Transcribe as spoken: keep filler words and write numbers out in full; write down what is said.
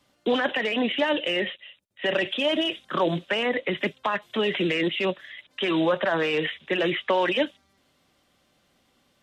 Una tarea inicial es, se requiere romper este pacto de silencio que hubo a través de la historia